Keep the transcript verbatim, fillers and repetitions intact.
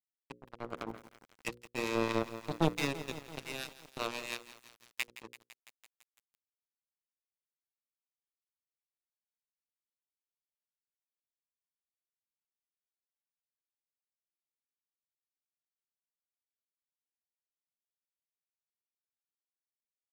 Este, justo que te gustaría saber.